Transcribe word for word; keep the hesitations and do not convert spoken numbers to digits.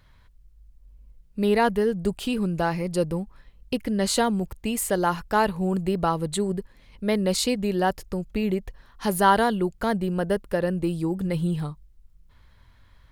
ਮੇਰਾ ਦਿਲ ਦੁਖੀ ਹੁੰਦਾ ਹੈ ਜਦੋਂ ਇੱਕ ਨਸ਼ਾ ਮੁਕਤੀ ਸਲਾਹਕਾਰ ਹੋਣ ਦੇ ਬਾਵਜੂਦ ਮੈਂ ਨਸ਼ੇ ਦੀ ਲਤ ਤੋਂ ਪੀੜਤ ਹਜ਼ਾਰਾਂ ਲੋਕਾਂ ਦੀ ਮਦਦ ਕਰਨ ਦੇ ਯੋਗ ਨਹੀਂ ਹਾਂ।